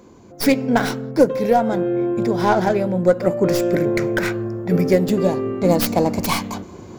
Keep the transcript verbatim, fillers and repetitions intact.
fitnah, kegeraman, itu hal-hal yang membuat Roh Kudus berduka. Demikian juga dengan segala kejahatan.